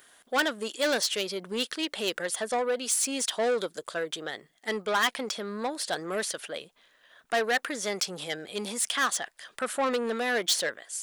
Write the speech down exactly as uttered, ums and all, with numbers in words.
One of the illustrated weekly papers has already seized hold of the clergyman, and blackened him most unmercifully, by representing him in his cassock, performing the marriage service.